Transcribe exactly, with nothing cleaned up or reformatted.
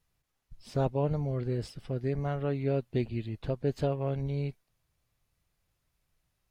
زبان مورد استفاده من را یاد بگیرید تا بتوانید